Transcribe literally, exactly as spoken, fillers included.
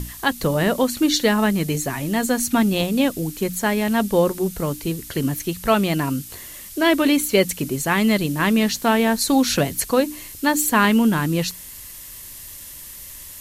a to je osmišljavanje dizajna za smanjenje utjecaja na borbu protiv klimatskih promjena. Najbolji svjetski dizajneri namještaja su u Švedskoj na sajmu namještaja